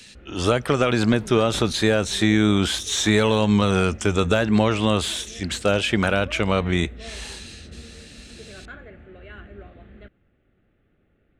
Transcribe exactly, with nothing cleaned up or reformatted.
Zakladali sme tú asociáciu s cieľom teda dať možnosť tým starším hráčom, aby